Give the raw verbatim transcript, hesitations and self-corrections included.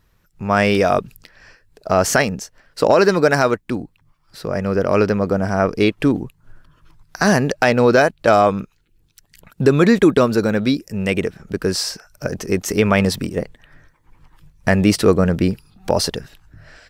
my uh, uh, signs. So all of them are going to have a two. So I know that all of them are going to have a two. And I know that um, the middle two terms are going to be negative because uh, it's, it's a minus b, right? And these two are going to be positive.